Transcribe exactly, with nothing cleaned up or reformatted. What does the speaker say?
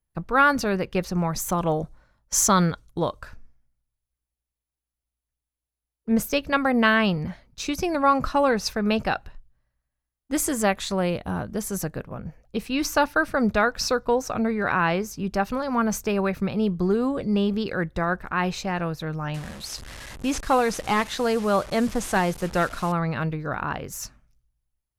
a bronzer that gives a more subtle sun look. Mistake number nine, choosing the wrong colors for makeup. This is actually, uh, this is a good one. If you suffer from dark circles under your eyes, you definitely want to stay away from any blue, navy, or dark eyeshadows or liners. These colors actually will emphasize the dark coloring under your eyes.